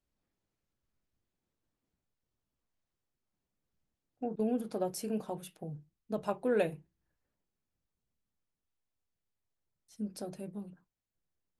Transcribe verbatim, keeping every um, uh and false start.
어, 너무 좋다. 나 지금 가고 싶어. 나 바꿀래. 진짜 대박이다.